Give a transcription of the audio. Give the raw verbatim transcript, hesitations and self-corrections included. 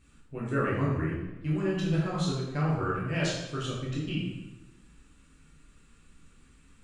When very hungry, he went into the house of a cowherd and asked for something to eat.